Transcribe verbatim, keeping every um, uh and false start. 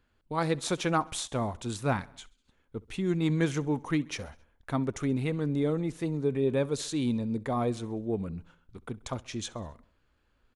Why had such an upstart as that, a puny, miserable creature, come between him and the only thing that he had ever seen in the guise of a woman that could touch his heart?